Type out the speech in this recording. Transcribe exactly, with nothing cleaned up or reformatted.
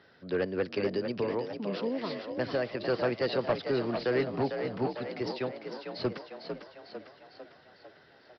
De la Nouvelle-Calédonie, bonjour. Bonjour. Merci d'accepter notre invitation parce que, vous le savez, beaucoup, beaucoup de questions se posent.